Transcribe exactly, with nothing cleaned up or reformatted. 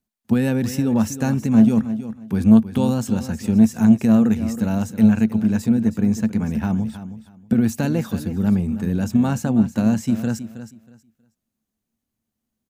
puede haber sido bastante mayor, pues no todas las acciones han quedado registradas en las recopilaciones de prensa que manejamos, pero está lejos seguramente de las más abultadas cifras